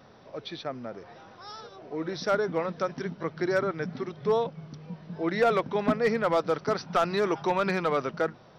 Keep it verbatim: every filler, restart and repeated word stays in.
अच्छी सामने ओडिशा रे गणतांत्रिक प्रक्रियार नेतृत्व ओडिया लोक माने ही नवा दरकार स्थानीय लोक माने ही नवा दरकार।